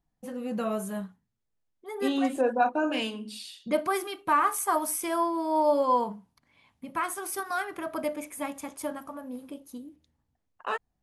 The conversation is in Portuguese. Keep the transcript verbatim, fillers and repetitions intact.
duvidosa. Depois, Isso, exatamente. depois me passa o seu, me passa o seu nome para eu poder pesquisar e te adicionar como amiga aqui.